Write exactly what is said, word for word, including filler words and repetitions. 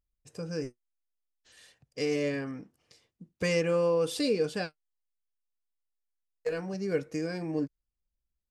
Estos de... Em, pero sí, o sea, era muy divertido en multiplayer.